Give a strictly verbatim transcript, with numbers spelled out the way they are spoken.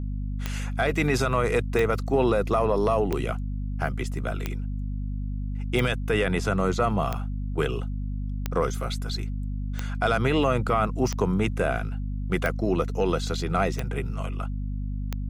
Äitini sanoi, etteivät kuolleet laula lauluja, hän pisti väliin. Imettäjäni sanoi samaa, Will, Royce vastasi. Älä milloinkaan usko mitään, mitä kuulet ollessasi naisen rinnoilla.